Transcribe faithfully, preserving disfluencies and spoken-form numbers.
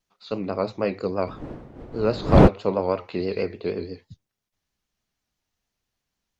Сымнаҕас майгылаах, ыас харат солоҕор киһи эбитэ үһү